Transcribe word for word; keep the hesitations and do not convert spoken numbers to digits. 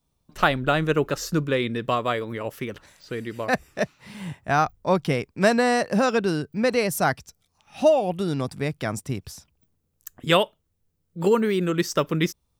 timeline vi råkar snubbla in i bara varje gång jag har fel. Så är det ju bara... ja, okej. Okay. Men eh, hör du, med det sagt, har du något veckans tips? Ja, gå nu in och lyssna på nyss